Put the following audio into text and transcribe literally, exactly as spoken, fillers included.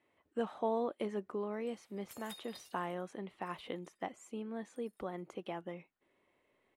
The whole is a glorious mismatch of styles and fashions that seamlessly blend together.